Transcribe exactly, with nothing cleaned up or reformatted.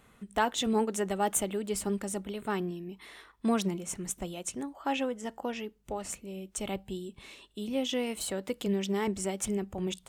Также могут задаваться люди с онкозаболеваниями. Можно ли самостоятельно ухаживать за кожей после терапии, или же все-таки нужна обязательно помощь